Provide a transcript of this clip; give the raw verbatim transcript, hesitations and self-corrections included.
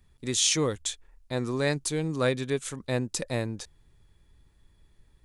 It is short, and the lantern lighted it from end to end.